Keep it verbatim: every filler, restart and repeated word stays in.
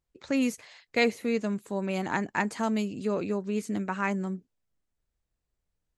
please go through them for me and, and, and tell me your, your reasoning behind them.